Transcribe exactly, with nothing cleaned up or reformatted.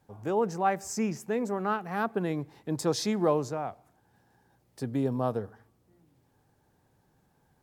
Village life ceased. Things were not happening until she rose up to be a mother.